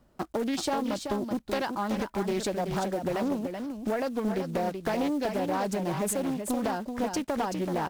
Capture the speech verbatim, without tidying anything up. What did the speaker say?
ಒಡಿಶಾ ಮತ್ತು ಉತ್ತರ ಆಂಧ್ರ ಪ್ರದೇಶದ ಭಾಗಗಳನ್ನು ಒಳಗೊಂಡಿದ್ದ ಕಳಿಂಗದ ರಾಜನ ಹೆಸರು ಕೂಡ ಖಚಿತವಾಗಿಲ್ಲ.